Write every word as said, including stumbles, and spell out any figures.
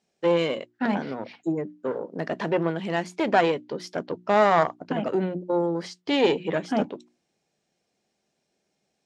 で、はい。あの、えっと、なんか食べ物減らしてダイエットしたとか、あとなんかはい。運動をして減らしはい。たと